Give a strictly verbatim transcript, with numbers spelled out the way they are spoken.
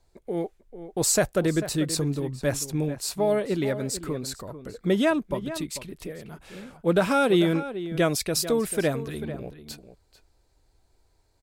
och, och sätta det betyg som då bäst motsvarar elevens kunskaper med hjälp av betygskriterierna. Och det här är ju en ganska stor förändring mot